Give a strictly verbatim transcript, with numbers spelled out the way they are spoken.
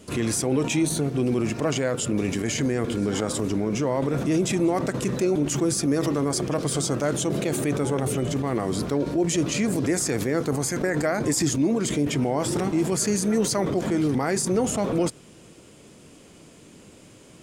Que eles são notícia do número de projetos, número de investimento, número de geração de mão de obra, e a gente nota que tem um desconhecimento da nossa própria sociedade sobre o que é feito na Zona Franca de Manaus. Então, o objetivo desse evento é você pegar esses números que a gente mostra e você esmiuçar um pouco eles mais, não só mostrar